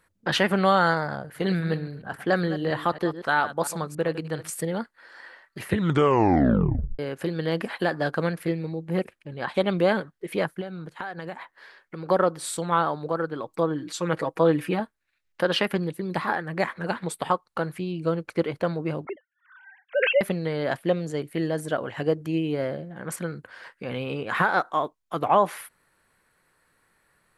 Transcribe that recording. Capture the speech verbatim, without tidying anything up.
انا شايف ان هو فيلم من الافلام اللي حطت بصمه كبيره جدا في السينما. الفيلم ده فيلم ناجح، لا ده كمان فيلم مبهر. يعني احيانا بيبقى في افلام بتحقق نجاح لمجرد السمعه او مجرد الابطال، سمعه الابطال اللي فيها. فانا شايف ان الفيلم ده حقق نجاح نجاح مستحق، كان فيه جوانب كتير اهتموا بيها وكده. شايف ان افلام زي الفيل الازرق والحاجات دي، آه، يعني مثلا يعني حقق اضعاف